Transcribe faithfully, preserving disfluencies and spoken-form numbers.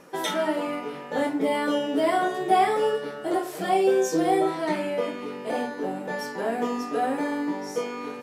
Fire went down, down, down, and the flames went higher. It burns, burns, burns.